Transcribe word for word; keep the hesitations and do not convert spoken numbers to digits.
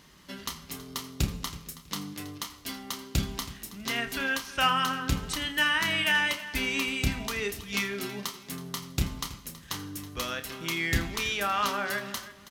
Never thought tonight I'd be with you, but here we are.